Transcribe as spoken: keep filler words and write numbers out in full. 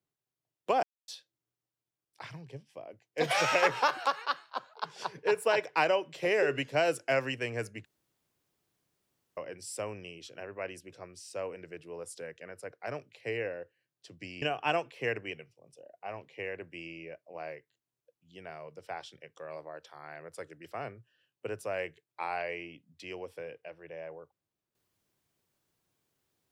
But I don't give a fuck. It's like, it's like I don't care because everything has become and so niche and everybody's become so individualistic. And it's like, I don't care to be, you know, I don't care to be an influencer. I don't care to be like, you know, the fashion it girl of our time. It's like, it'd be fun. But it's like, I deal with it every day. I work